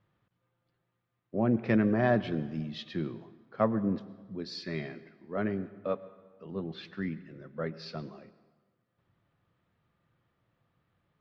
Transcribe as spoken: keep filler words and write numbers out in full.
One can imagine these two, covered in, with sand, running up the little street in the bright sunlight.